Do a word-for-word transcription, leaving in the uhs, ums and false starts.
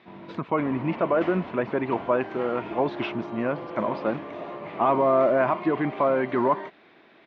In Folgen, wenn ich nicht dabei bin. Vielleicht werde ich auch bald äh, rausgeschmissen hier. Das kann auch sein. Aber äh, habt ihr auf jeden Fall gerockt.